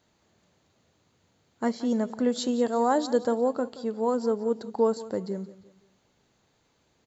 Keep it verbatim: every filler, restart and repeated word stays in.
афина включи ералаш до того как его зовут господи